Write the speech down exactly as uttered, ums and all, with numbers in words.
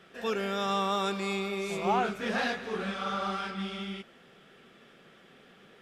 कुरानी, स्वार्थ है कुरानी।